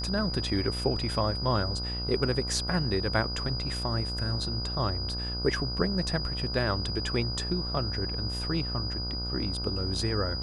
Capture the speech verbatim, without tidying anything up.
At an altitude of forty-five miles, it will have expanded about twenty-five thousand times, which will bring the temperature down to between two hundred and three hundred degrees below zero.